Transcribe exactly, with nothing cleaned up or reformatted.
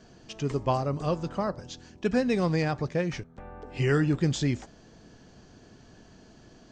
to the bottom of the carpets, depending on the application. Here you can see